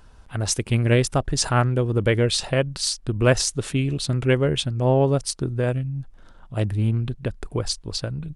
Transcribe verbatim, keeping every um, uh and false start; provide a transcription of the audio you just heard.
And as the king raised up his hand over the beggars' heads to bless the fields and rivers and all that stood therein, I dreamed that the quest was ended.